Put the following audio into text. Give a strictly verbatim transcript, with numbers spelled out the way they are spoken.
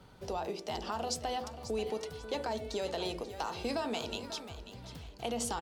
Tuo yhteen harrastajat, huiput ja kaikki, joita liikuttaa hyvä meininki. Edessä on